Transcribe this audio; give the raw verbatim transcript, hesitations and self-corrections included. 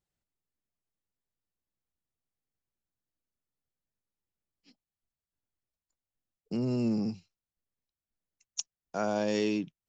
Mm, I